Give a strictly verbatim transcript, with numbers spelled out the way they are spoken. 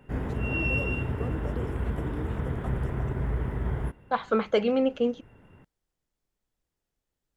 صح، فمحتاجين منك انتي